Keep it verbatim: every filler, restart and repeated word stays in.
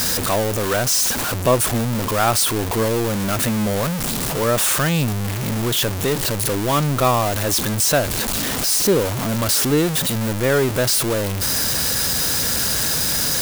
like all the rest, above whom the grass will grow and nothing more? Or a frame in which a bit of the one God has been set? Still, I must live in the very best way.